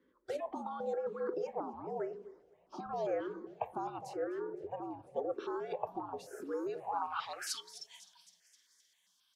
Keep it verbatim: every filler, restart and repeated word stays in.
They don't belong anywhere either, really. Here I am, a Thyatira, living in Philippi, a former slave running a household.